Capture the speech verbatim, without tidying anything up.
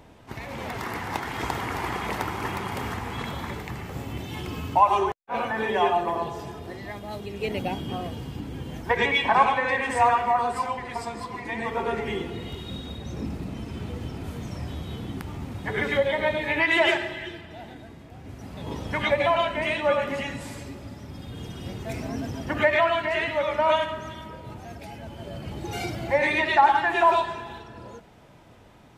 और ले लिया आप लोग गिन गिन का लेकिन धर्म लेने से आदिवासियों की संस्कृति नहीं बदलती। Religion you cannot change your genes, you cannot change your blood. There is a chances of